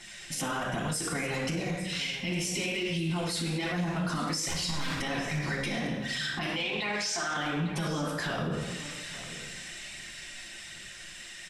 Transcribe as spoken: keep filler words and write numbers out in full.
thought that was a great idea. And he stated he hopes we never have a conversation like that ever again. I named our sign the Love Code.